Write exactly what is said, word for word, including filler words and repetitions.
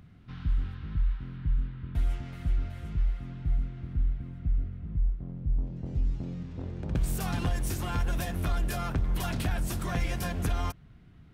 Silence is louder than thunder. Black cats are gray in the dark.